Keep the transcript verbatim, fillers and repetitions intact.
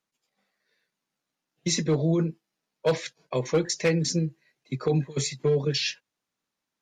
Diese beruhen oft auf Volkstänzen, die kompositorisch